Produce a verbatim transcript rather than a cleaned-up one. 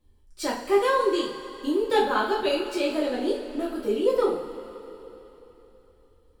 చక్కగా ఉంది! ఇంత బాగా పెయింట్ చేయగలవని నాకు తెలియదు.